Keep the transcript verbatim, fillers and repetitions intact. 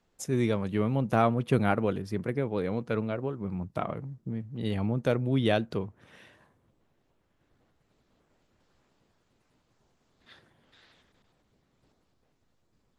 Sí, digamos, yo me montaba mucho en árboles. Siempre que podía montar un árbol, me montaba. Me, me llegué a montar muy alto.